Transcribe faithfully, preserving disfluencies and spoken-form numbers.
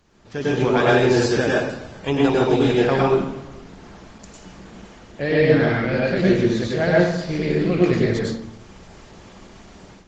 تجب علينا الزكاة عند مضي الحول؟ أي نعم، تجب الزكاة في ملك الجسد.